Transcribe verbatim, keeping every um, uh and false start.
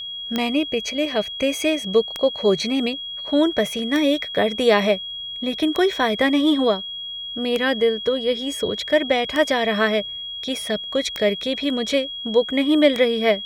मैंने पिछले हफ्ते से इस बुक को खोजने में ख़ून पसीना एक कर दिया है, लेकिन कोई फायदा नहीं हुआ। मेरा दिल तो यही सोचकर बैठा जा रहा है कि सब कुछ करके भी मुझे बुक नहीं मिल रही है।